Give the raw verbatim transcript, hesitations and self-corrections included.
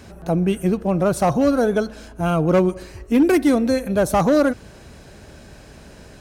தம்பி இது போன்ற சகோதரர்கள் உறவு. இன்றைக்கு வந்து இந்த சகோதரர்